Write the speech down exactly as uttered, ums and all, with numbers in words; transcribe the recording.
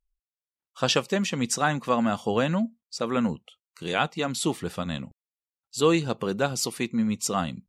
חשבתם שמצרים כבר מאחורינו? סבלנות. קריעת ים סוף לפנינו. זוהי הפרידה הסופית ממצרים.